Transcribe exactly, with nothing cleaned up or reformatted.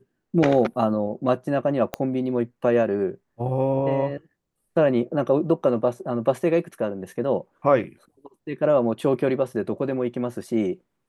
もう、あの、街中にはコンビニもいっぱいある。ああ、で、さらになんかどっかのバス、あのバス停がいくつかあるんですけど、はい。そのバス停からはもう長距離バスでどこでも行きますし、